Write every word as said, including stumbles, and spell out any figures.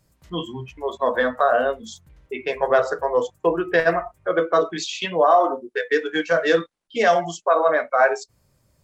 nos últimos noventa anos. E quem conversa conosco sobre o tema é o deputado Cristino Áureo, do P P do Rio de Janeiro, que é um dos parlamentares